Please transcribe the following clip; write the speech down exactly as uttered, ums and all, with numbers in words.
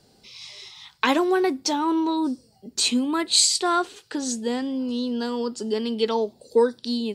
I don't want to download too much stuff, because then, you know, it's gonna get all quirky